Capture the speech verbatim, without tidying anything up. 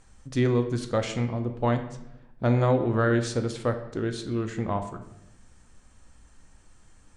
deal of discussion on the point, and no very satisfactory solution offered.